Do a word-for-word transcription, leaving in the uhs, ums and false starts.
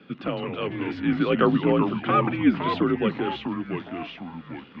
the tone of this? Is it like, are we going for comedy? Is it just sort of like a sort of like a sort of like